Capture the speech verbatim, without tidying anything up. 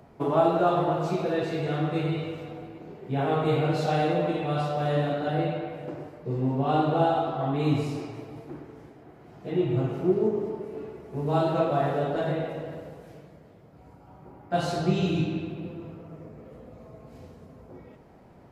वालदा हम अच्छी तरह से जानते हैं, यहाँ के हर शायरों के पास पाया जाता है। तो मुबालगा आमेज यानी भरपूर मुबालगा पाया जाता है। तस्बीह